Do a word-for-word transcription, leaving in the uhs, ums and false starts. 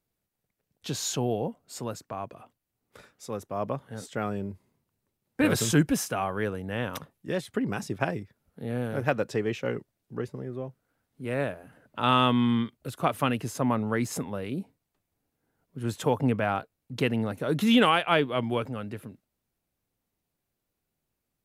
just saw Celeste Barber. Celeste Barber, yeah. Australian. Bit person. of a superstar, really, now. Yeah, she's pretty massive, hey? Yeah. I've had that T V show recently as well. Yeah. Um, it was quite funny because someone recently which was talking about getting like, because, you know, I, I, I'm working on different